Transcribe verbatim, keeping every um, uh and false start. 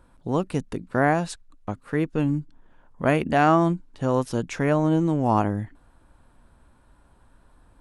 Look at the grass a-creepin' right down till it's a-trailin' in the water.